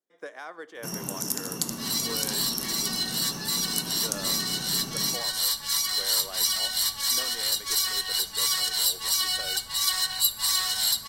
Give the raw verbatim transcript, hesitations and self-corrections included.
The average anime watcher would use the, the former, where like all, no new anime gets made, but there's still plenty of old ones, because